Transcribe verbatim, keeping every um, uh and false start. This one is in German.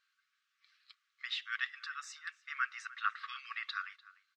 Mich würde interessieren, wie man diese Plattform monetarisiert.